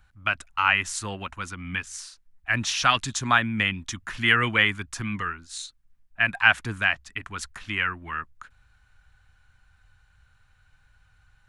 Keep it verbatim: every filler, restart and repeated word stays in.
But I saw what was amiss, and shouted to my men to clear away the timbers, and after that it was clear work.